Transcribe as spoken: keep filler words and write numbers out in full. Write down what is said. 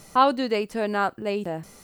How do they turn out later?